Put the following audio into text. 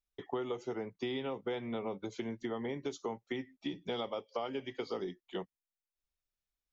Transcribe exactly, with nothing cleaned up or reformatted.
e quello fiorentino vennero definitivamente sconfitti nella battaglia di Casalecchio.